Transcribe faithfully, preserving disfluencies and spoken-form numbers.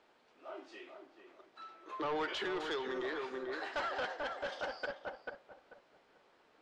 ninety. No, we're two filming you.